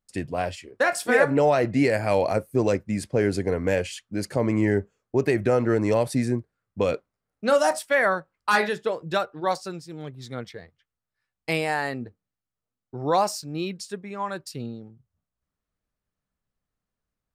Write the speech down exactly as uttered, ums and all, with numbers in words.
did last year. That's fair. We have no idea how I feel like these players are going to mesh this coming year, what they've done during the offseason, but... No, that's fair. I just don't... Russ doesn't seem like he's going to change. And Russ needs to be on a team